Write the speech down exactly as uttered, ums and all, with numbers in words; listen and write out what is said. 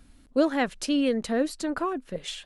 We'll have tea and toast and codfish.